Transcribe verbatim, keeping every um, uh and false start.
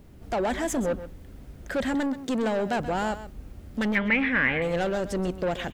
แต่ว่าถ้าสมมติคือถ้ามันกินเราแบบว่ามันยังไม่หายอะไรเงี้ยเราเราจะมีตัวถัด